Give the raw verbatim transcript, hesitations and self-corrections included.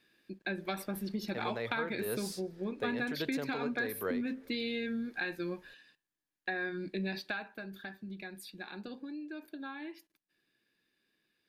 Also was, was ich mich halt auch frage, ist this, so, wo wohnt man dann später am besten mit dem? Also ähm, in der Stadt, dann treffen die ganz viele andere Hunde vielleicht.